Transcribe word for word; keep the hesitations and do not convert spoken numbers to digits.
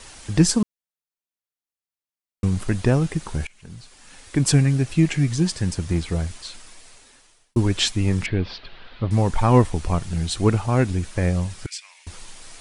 Disallowing room for delicate questions concerning the future existence of these rights, which the interest of more powerful partners would hardly fail to solve.